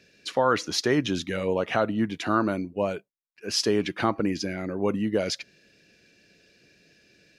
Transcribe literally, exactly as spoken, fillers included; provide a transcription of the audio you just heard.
As far as the stages go, like how do you determine what a stage a company's in, or what do you guys?